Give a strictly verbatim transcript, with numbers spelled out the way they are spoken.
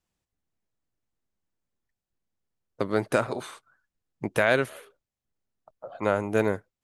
طب انت اوف، انت عارف احنا عندنا